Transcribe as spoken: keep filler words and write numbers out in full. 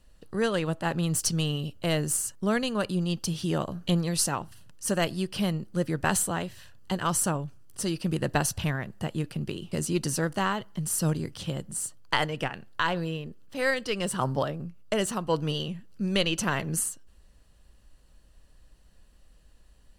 Really, what that means to me is learning what you need to heal in yourself so that you can live your best life, and also so you can be the best parent that you can be, because you deserve that, and so do your kids. And again, I mean, parenting is humbling. It has humbled me many times.